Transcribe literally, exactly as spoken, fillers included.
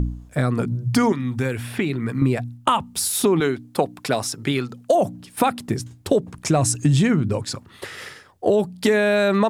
En dunderfilm med absolut toppklassbild och faktiskt toppklassljud också. Och eh, man